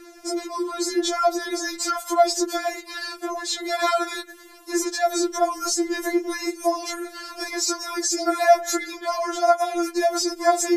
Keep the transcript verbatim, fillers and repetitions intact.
Some people lose their jobs and they take tough price to pay. But once you get out of it, is the deficit problem significantly larger? I think it's something like seven and a half trillion dollars out of the deficit.